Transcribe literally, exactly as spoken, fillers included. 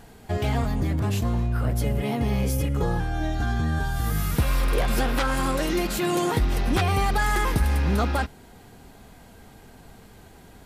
Дело не прошло, хоть и время истекло. Я взорвал и лечу в небо, но потом